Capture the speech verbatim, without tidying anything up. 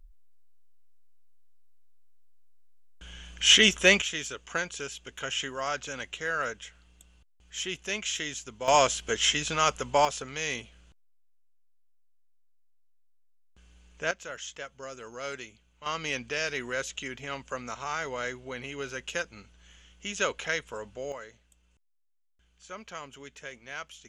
She thinks she's a princess because she rides in a carriage. She thinks she's the boss, but she's not the boss of me. That's our stepbrother Rhodey. Mommy and Daddy rescued him from the highway when he was a kitten. He's okay for a boy. Sometimes we take naps together.